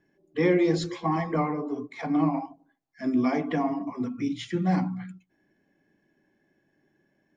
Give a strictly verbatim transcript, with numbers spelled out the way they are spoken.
Darius climbed out of the canal and lied down on the beach to nap.